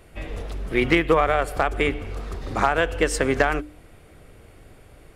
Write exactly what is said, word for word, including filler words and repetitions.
विधि द्वारा स्थापित भारत के संविधान